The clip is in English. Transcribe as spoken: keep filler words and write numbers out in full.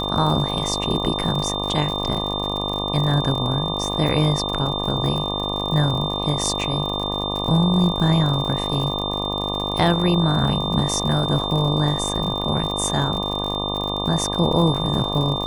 all history becomes subjective. In other words, there is properly no history, only biography. Every mind must know the whole lesson for itself, must go over the whole